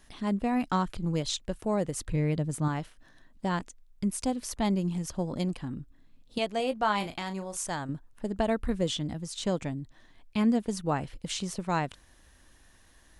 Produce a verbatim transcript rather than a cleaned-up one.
had very often wished before this period of his life that, instead of spending his whole income, he had laid by an annual sum for the better provision of his children and of his wife if she survived.